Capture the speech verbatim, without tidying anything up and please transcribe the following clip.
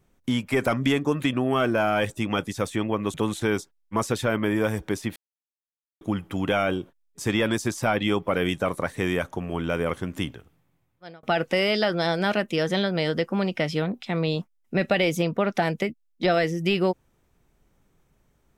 y que también continúa la estigmatización cuando entonces, más allá de medidas específicas cultural, sería necesario para evitar tragedias como la de Argentina. Bueno, parte de las nuevas narrativas en los medios de comunicación, que a mí me parece importante, yo a veces digo,